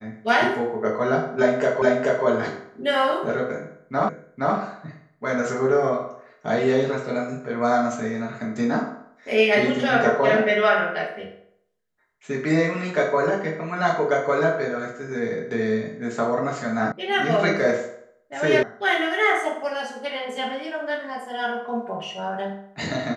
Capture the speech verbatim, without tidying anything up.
¿Cuál? Tipo Coca-Cola, la Inca, la Inca Cola, de No. repente, ¿no? ¿No? Bueno, seguro ahí hay restaurantes peruanos ahí en Argentina Eh, hay y mucho tienen Inca restaurante Cola. peruano acá, sí. Se pide una Inca Cola, que es como una Coca-Cola, pero este es de, de, de sabor nacional. Mira Bien vos. rica es. La voy a... Sí. Bueno, gracias por la sugerencia. Me dieron ganas de hacer arroz con pollo ahora.